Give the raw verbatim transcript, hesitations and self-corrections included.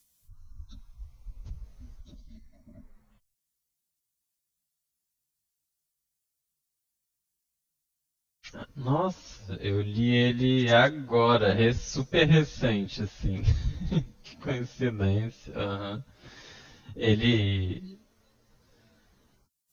Nossa, eu li ele agora, re- super recente, assim. Que coincidência. Aham. Ele.